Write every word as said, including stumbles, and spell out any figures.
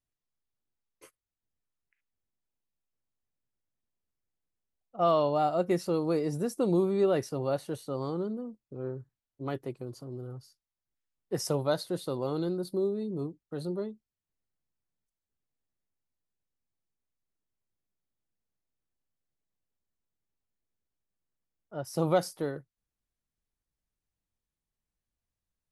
Oh wow. Okay, so wait, is this the movie like Sylvester Stallone in them? Or am I thinking of something else? Is Sylvester Stallone in this movie, Mo Prison Break? Uh, Sylvester.